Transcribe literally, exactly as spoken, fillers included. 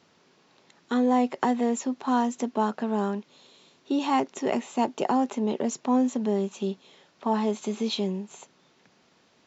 Unlike others who passed the buck around, he had to accept the ultimate responsibility for his decisions.